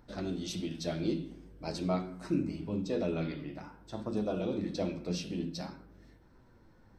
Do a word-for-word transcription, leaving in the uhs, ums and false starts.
하는 이십일 장이 마지막 큰 네 번째 단락입니다. 첫 번째 단락은 일 장부터 십일 장.